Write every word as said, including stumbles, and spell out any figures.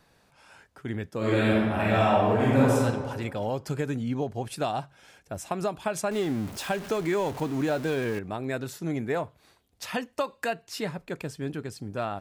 그림에 또 아야 어울린다고 사진 받으니까 어떻게든 입어봅시다. 자, 삼삼팔사 님 찰떡이요. 곧 우리 아들 막내 아들 수능인데요. 찰떡같이 합격했으면 좋겠습니다.